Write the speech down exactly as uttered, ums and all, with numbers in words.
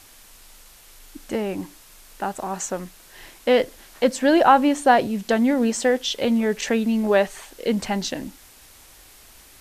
Dang, that's awesome. It it's really obvious that you've done your research and you're training with intention.